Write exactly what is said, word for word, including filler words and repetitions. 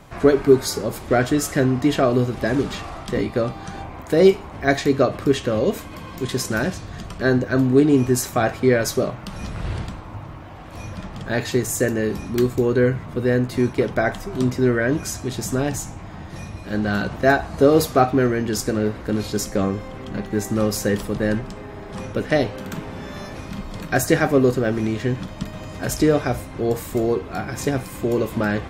great books of grudges can dish out a lot of damage. There you go. They actually got pushed off, which is nice, and I'm winning this fight here as well. I actually send a move order for them to get back to, into the ranks, which is nice. And uh, that those Bachmann Rangers gonna gonna just go, like there's no save for them. But hey, I still have a lot of ammunition. I still have all four. I still have four of my